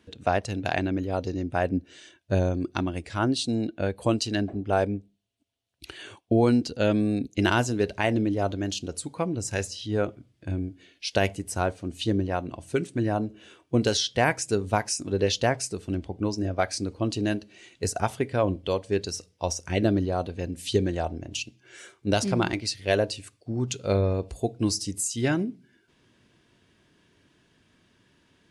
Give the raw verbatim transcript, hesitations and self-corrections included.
weiterhin bei einer Milliarde in den beiden ähm, amerikanischen äh, Kontinenten bleiben. Und ähm, in Asien wird eine Milliarde Menschen dazukommen. Das heißt, hier ähm, steigt die Zahl von vier Milliarden auf fünf Milliarden. Und das stärkste wachsen oder der stärkste von den Prognosen her wachsende Kontinent ist Afrika. Und dort wird es aus einer Milliarde werden vier Milliarden Menschen. Und das mhm. kann man eigentlich relativ gut äh, prognostizieren.